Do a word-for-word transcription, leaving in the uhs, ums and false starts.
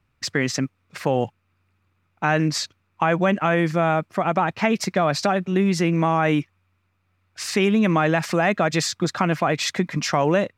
experienced him before. And I went over for about a K to go. I started losing my feeling in my left leg. I just was kind of like, I just couldn't control it.